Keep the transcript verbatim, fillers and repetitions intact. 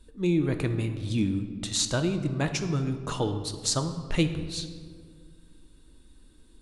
Let me recommend you to study the matrimonial columns of some papers.